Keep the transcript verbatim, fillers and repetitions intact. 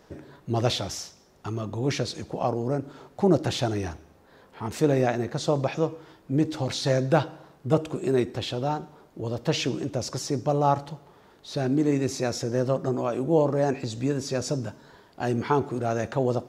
madashaas ama gogoshaas ay ku aruureen kuna tashanayaan waxaan filayaa inay ka soo baxdo mid horseeda dadku inay tashadaan wada tashigu intaas ka sii ballaarto saamilayda siyaasadeed oo dhan oo ay ugu horeeyaan xisbiyada siyaasadda ay maxaan ku iraahdaa ka wada